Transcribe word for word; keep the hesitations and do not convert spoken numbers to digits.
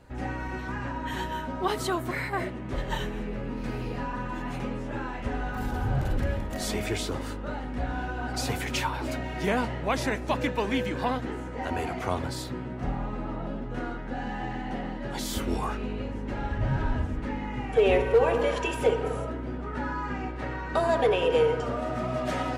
Watch over her. Save yourself. And save your child. Yeah? Why should I fucking believe you, huh? I made a promise. I swore. Clear four fifty-six. Eliminated.